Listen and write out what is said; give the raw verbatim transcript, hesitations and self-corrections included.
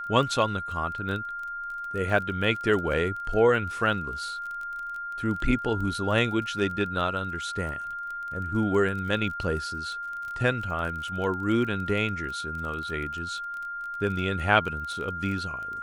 Once on the continent, they had to make their way, poor and friendless, through people whose language they did not understand, and who were in many places ten times more rude and dangerous in those ages than the inhabitants of these islands.